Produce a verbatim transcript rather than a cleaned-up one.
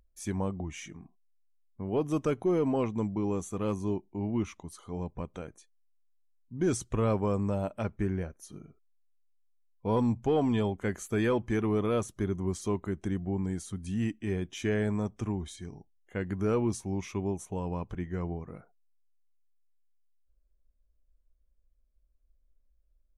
всемогущим. Вот за такое можно было сразу вышку схлопотать. Без права на апелляцию. Он помнил, как стоял первый раз перед высокой трибуной судьи и отчаянно трусил, когда выслушивал слова приговора.